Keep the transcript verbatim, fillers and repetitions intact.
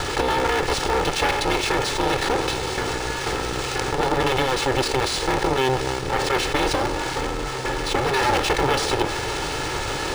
to check to make sure it's fully cooked. What we're going to do is we're just going to sprinkle in our fresh basil. So we're going to add our chicken breast to the